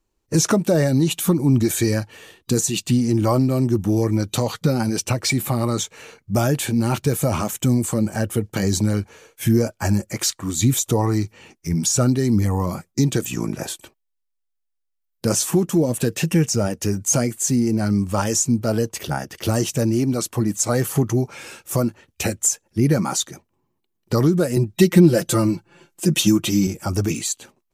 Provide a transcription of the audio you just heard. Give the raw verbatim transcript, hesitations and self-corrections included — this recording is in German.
Es kommt daher nicht von ungefähr, dass sich die in London geborene Tochter eines Taxifahrers bald nach der Verhaftung von Edward Paisnell für eine Exklusivstory im Sunday Mirror interviewen lässt. Das Foto auf der Titelseite zeigt sie in einem weißen Ballettkleid, gleich daneben das Polizeifoto von Teds Ledermaske. Darüber in dicken Lettern The Beauty and the Beast.